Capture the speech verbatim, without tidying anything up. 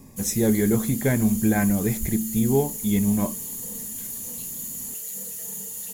fantasía biológica en un plano descriptivo y en uno